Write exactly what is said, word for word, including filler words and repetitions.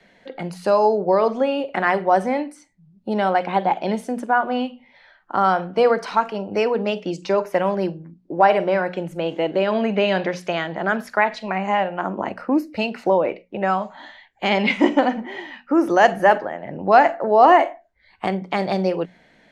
and so worldly, and I wasn't, you know, like I had that innocence about me. Um, they were talking, they would make these jokes that only white Americans make, that they only they understand. And I'm scratching my head and I'm like, who's Pink Floyd, you know? And who's Led Zeppelin and what, what? And, and, and they would